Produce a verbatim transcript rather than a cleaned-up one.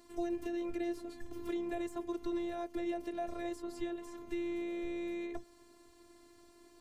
fuente de ingresos, brindar esa oportunidad mediante las redes sociales de